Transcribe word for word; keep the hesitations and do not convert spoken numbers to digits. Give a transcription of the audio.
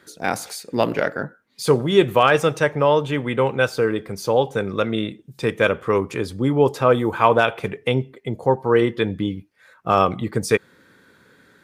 asks Lumjacker. So we advise on technology. We don't necessarily consult. And let me take that approach is we will tell you how that could in- incorporate and be, um, you can say,